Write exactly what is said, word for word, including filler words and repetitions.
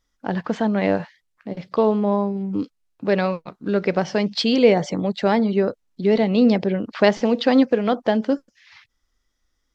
a las cosas nuevas. Es como, bueno, lo que pasó en Chile hace muchos años. Yo, yo era niña, pero fue hace muchos años, pero no tantos,